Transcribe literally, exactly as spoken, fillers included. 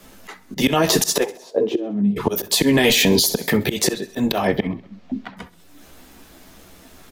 The United States and Germany were the two nations that competed in diving.